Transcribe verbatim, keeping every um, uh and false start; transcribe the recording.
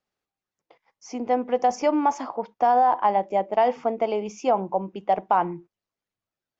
Su interpretación más ajustada a la teatral fue en televisión con "Peter Pan".